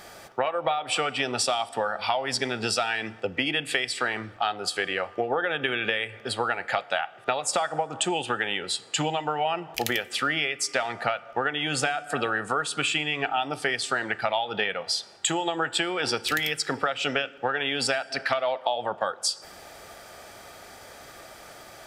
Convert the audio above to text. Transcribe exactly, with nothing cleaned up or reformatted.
Router Bob showed you in the software how he's going to design the beaded face frame on this video. What we're going to do today is we're going to cut that. Now let's talk about the tools we're going to use. Tool number one will be a three eighths down cut. We're going to use that for the reverse machining on the face frame to cut all the dados. Tool number two is a three eighths compression bit. We're going to use that to cut out all of our parts.